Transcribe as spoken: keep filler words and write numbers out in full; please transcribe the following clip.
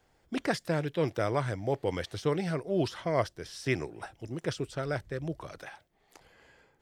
Mikäs tää nyt on tää Lahden Mopomesta? Se on ihan uusi haaste sinulle, mutta mikä sut saa lähteä mukaan tähän?